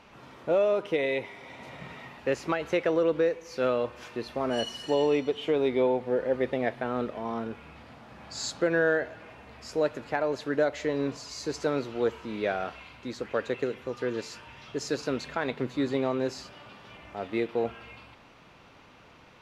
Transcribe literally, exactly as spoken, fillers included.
Okay, this might take a little bit, so just want to slowly but surely go over everything I found on Sprinter selective catalyst reduction systems with the uh, diesel particulate filter. This this system's kind of confusing on this uh, vehicle.